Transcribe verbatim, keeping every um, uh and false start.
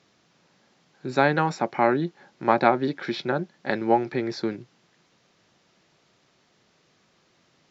Zainal Sapari Madhavi Krishnan and Wong Peng Soon